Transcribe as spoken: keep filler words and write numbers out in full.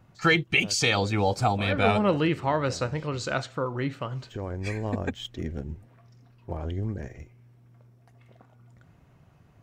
Great bake That's sales you all tell me about. If I want to leave Harvest, I think I'll just ask for a refund. Join the lodge, Stephen, while you may.